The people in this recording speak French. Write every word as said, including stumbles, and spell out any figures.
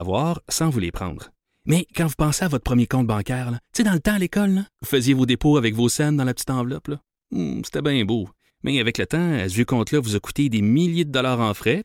avoir sans vous les prendre. Mais quand vous pensez à votre premier compte bancaire, tu sais, dans le temps à l'école, là, vous faisiez vos dépôts avec vos scènes dans la petite enveloppe. Là. Hum, c'était bien beau. Mais avec le temps, ce vieux compte-là vous a coûté des milliers de dollars en frais,